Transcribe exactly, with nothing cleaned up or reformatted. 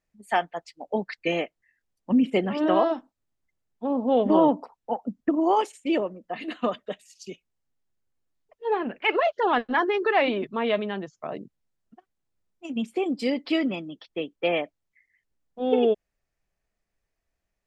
さんたちも多くて、お店の人。ほうほうほう。もう、どうしようみたいな、私。そうなんだ。え、マイさんは何年ぐらいマイアミなんですか？にせんじゅうきゅうねんに来ていて、お